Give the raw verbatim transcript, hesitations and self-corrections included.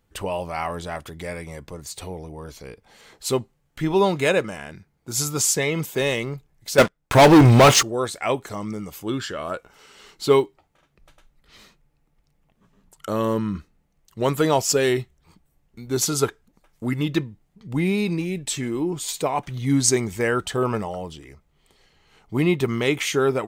twelve hours after getting it, but it's totally worth it. So people don't get it, man. This is the same thing, except probably much worse outcome than the flu shot. So, um, one thing I'll say, this is a, we need to, we need to stop using their terminology. We need to make sure that